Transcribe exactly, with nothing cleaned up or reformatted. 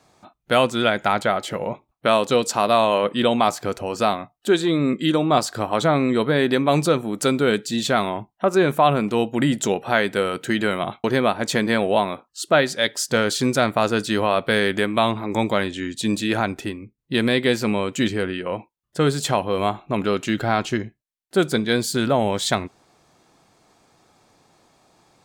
不要只是来打假球，不要最后查到 Elon Musk 头上。最近 Elon Musk 好像有被联邦政府针对的迹象哦。他之前发了很多不利左派的 Twitter 嘛，昨天吧还前天我忘了。 SpaceX 的星战发射计划被联邦航空管理局紧急喊停，也没给什么具体的理由。这会是巧合吗？那我们就继续看下去。这整件事让我想